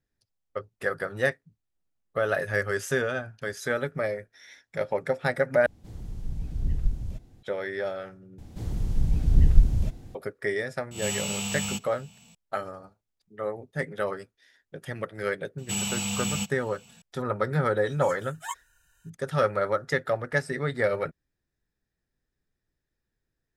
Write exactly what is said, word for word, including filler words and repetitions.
Kiểu cảm giác quay lại thời hồi xưa á, hồi xưa lúc mà cả hồi cấp hai cấp ba rồi ờ, cực kỳ á, xong giờ kiểu chắc cũng có ờ rồi cũng Thịnh rồi thêm một người nữa nhưng mà tôi quên mất tiêu rồi. Chung là mấy người hồi đấy nổi lắm, cái thời mà vẫn chưa có mấy ca sĩ bây giờ vẫn